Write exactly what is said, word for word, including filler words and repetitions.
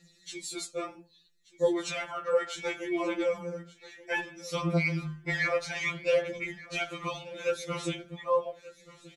system, or whichever direction that you want to go. And sometimes we gotta change that can be difficult, especially